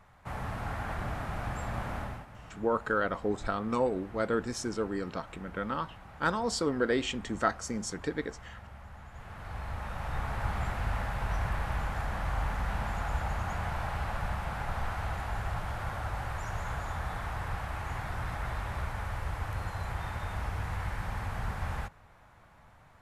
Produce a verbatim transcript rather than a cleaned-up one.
Worker at a hotel know whether this is a real document or not. And also in relation to vaccine certificates.